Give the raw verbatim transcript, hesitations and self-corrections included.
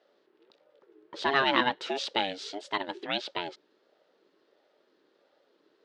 So now we have a two space instead of a three space.